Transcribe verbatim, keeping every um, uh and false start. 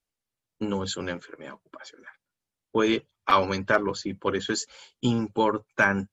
no es una enfermedad ocupacional. Puede aumentarlo, sí, por eso es importante